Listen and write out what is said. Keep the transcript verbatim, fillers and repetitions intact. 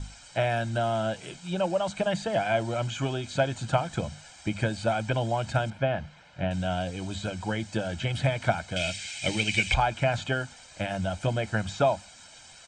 And, uh, you know, what else can I say? I, I'm just really excited to talk to him because uh, I've been a longtime fan. And uh, it was a great uh, James Hancock, uh, a really good podcaster and uh, filmmaker himself.